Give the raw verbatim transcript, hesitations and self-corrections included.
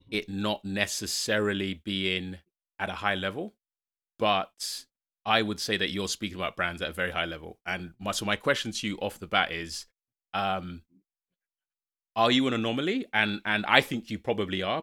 it not necessarily being at a high level, but I would say that you're speaking about brands at a very high level. And my, so my question to you off the bat is, um, are you an anomaly? And and I think you probably are,